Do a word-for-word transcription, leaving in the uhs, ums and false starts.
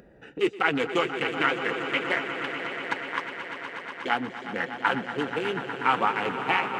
Ich bange durchgeknallte Strecke. Ganz nett anzusehen, aber ein Herz